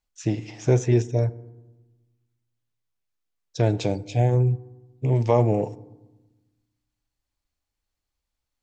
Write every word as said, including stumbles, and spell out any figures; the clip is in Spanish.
Sí, esa sí está. Chan, chan, chan. Vamos.